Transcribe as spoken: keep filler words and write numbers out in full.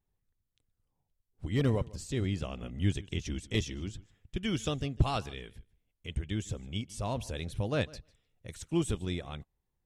We interrupt the series on the music issues issues to do something positive. Introduce some neat psalm settings for Lent, exclusively on